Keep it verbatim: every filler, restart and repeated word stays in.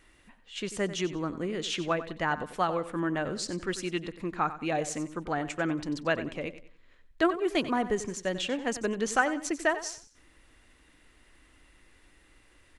she said jubilantly as she wiped a dab of flour from her nose and proceeded to concoct the icing for Blanche Remington's wedding cake. "Don't you think my business venture has been a decided success?"